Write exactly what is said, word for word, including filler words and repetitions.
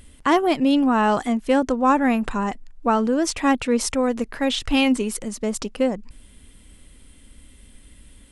I went meanwhile and filled the watering pot, while Louis tried to restore the crushed pansies as best he could.